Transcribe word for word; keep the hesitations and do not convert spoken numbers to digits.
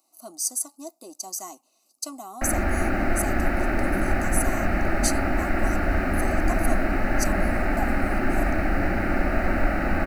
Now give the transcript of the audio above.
phẩm xuất sắc nhất để trao giải. Trong đó giải nhì, giải thưởng nhất thuộc về tác giả Trịnh Bác Quan với tác phẩm Trong Hữu Đại Hội Đen.